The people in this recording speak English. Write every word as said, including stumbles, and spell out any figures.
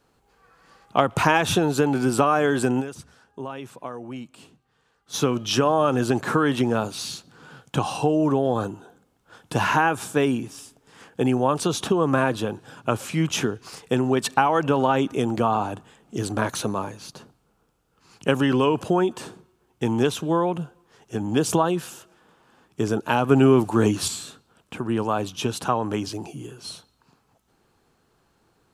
Our passions and the desires in this life are weak. So John is encouraging us to hold on, to have faith, and he wants us to imagine a future in which our delight in God is maximized. Every low point in this world, in this life, is an avenue of grace to realize just how amazing he is.